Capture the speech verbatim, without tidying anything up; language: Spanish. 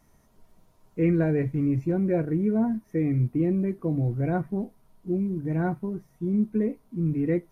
En la definición de arriba se entiende como grafo un grafo simple indirecto.